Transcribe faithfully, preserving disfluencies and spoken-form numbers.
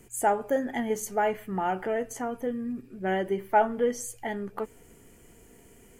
Southern and his wife Margaret Southern were the founders and co-